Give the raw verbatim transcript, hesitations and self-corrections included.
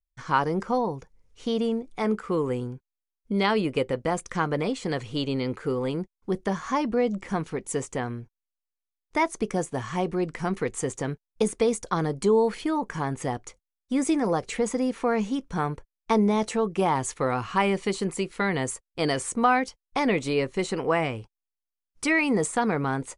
hot and cold, heating and cooling. Now you get the best combination of heating and cooling with the Hybrid Comfort System. That's because the Hybrid Comfort System is based on a dual fuel concept, using electricity for a heat pump and natural gas for a high-efficiency furnace in a smart, energy-efficient way. During the summer months,